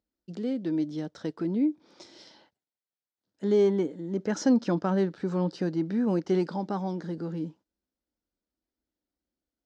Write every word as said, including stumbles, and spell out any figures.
siglés de médias très connus. Les les les personnes qui ont parlé le plus volontiers au début ont été les grands-parents de Grégory.